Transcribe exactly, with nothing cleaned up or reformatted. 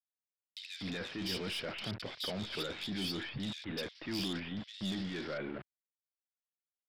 Il a fait des recherches importantes sur la philosophie et la théologie médiévale.